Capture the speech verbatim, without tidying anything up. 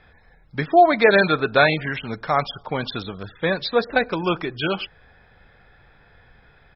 Before we get into the dangers and the consequences of offense, let's take a look at just